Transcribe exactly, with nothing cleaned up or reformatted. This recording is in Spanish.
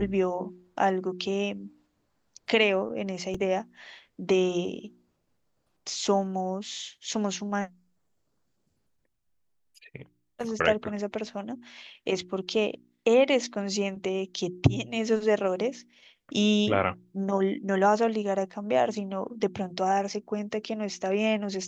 volvió algo que creo en esa idea de somos, somos humanos, Sí, estar con correcto. esa persona, es porque eres consciente de que tiene esos errores y Claro. no, no lo vas a obligar a cambiar, sino de pronto a darse cuenta que no está bien o se